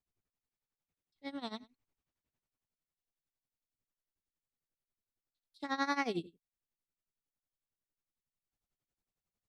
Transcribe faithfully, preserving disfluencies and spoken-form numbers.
ใช่ไหมใช่